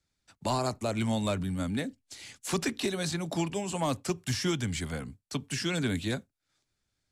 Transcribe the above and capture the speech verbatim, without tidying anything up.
Baharatlar, limonlar bilmem ne. Fıtık kelimesini kurduğum zaman tıp düşüyor demiş efendim. Tıp düşüyor ne demek ya?